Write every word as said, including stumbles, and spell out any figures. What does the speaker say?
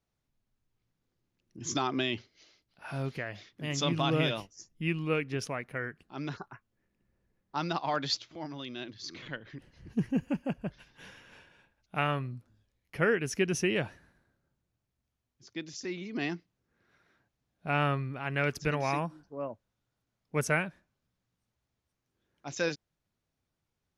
It's not me. Okay. Man, it's somebody you look, else. You look just like Kurt. I'm not. I'm the artist formerly known as Kurt. um, Kurt, it's good to see you. It's good to see you, man. Um, I know it's, it's been a while. Well, what's that? I said